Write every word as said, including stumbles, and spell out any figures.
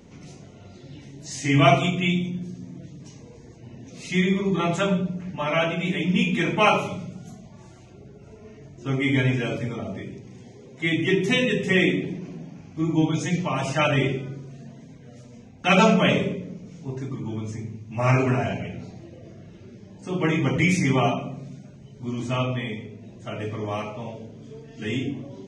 सेवा की, श्री गुरु ग्रंथ साहब महाराज जी की इन्नी किरपा थी स्वर्गीय ज्ञानी ज़ैल सिंह होरां ते कि जिथे जिथे गुरु गोबिंद सिंह पातशाह दे कदम पे उत्थे गुरु गोबिंद सिंह मार्ग बनाया गया। सो बड़ी वड्डी सेवा गुरु साहब ने साडे परिवार तो लई।